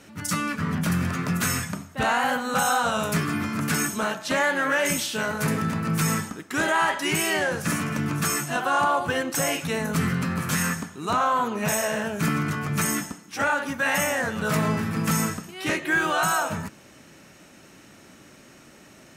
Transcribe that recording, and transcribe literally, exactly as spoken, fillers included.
Bad luck, my generation. The good ideas have all been taken. Long hair, druggy vandal, kid grew up